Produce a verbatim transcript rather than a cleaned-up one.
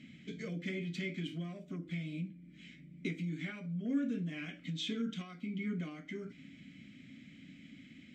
okay to take as well for pain. If you have more than that, consider talking to your doctor.